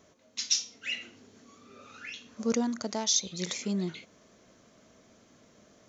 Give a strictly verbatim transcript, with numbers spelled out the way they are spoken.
буренка даша и дельфины